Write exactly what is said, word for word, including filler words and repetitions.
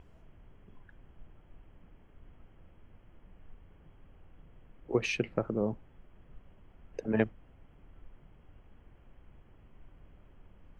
وش الفخذ اهو. تمام.